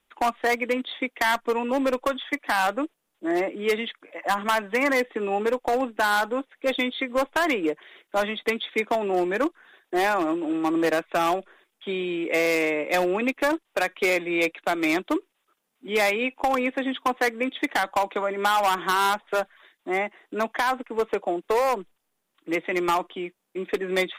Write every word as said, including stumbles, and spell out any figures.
consegue identificar por um número codificado, né, e a gente armazena esse número com os dados que a gente gostaria. Então, a gente identifica um número, né, uma numeração que é, é única para aquele equipamento, e aí, com isso, a gente consegue identificar qual que é o animal, a raça, né. No caso que você contou, desse animal que, infelizmente,